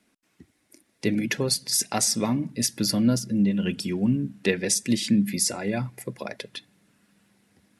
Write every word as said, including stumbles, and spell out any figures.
Der Mythos des Aswang ist besonders in den Regionen der westlichen Visayas verbreitet.